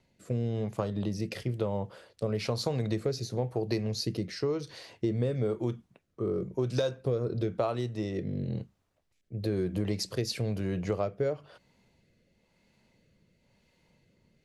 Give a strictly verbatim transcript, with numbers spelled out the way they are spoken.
Font enfin, ils les écrivent dans dans les chansons, donc des fois, c'est souvent pour dénoncer quelque chose et même, heu, au heu, au-delà de pa de parler des, mmh, de de l'expression du du rappeur